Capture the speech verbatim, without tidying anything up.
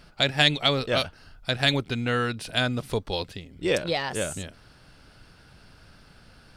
I'd hang. I was. Yeah. Uh, I'd hang with the nerds and the football team. Yeah. Yes. Yeah. yeah.